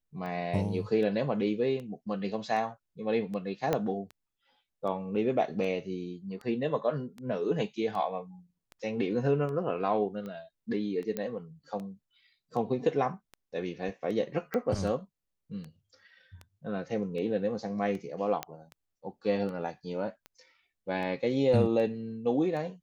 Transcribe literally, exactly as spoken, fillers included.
Mà nhiều Ồ. khi là nếu mà đi với một mình thì không sao, nhưng mà đi một mình thì khá là buồn. Còn đi với bạn bè thì nhiều khi nếu mà có n nữ này kia họ mà trang điểm các thứ nó rất là lâu, nên là đi ở trên đấy mình không không khuyến khích lắm, tại vì phải phải dậy rất rất là Ờ. sớm. Ừm. Nên là theo mình nghĩ là nếu mà săn mây thì ở Bảo Lộc là ô kê hơn Đà Lạt nhiều đấy. Và cái, ơ, Ừm. lên núi đấy